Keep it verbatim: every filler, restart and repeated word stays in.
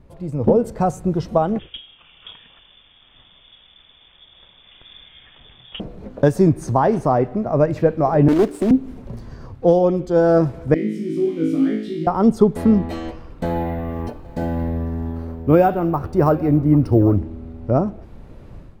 Auf diesen Holzkasten gespannt. Es sind zwei Seiten, aber ich werde nur eine nutzen. Und äh, wenn Sie so eine Seite hier anzupfen, naja, dann macht die halt irgendwie einen Ton. Ja?